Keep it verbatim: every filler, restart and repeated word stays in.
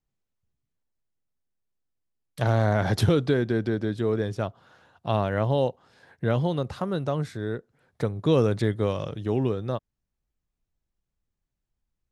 哎，就对对对对，就有点像啊。然后，然后呢，他们当时整个的这个游轮呢。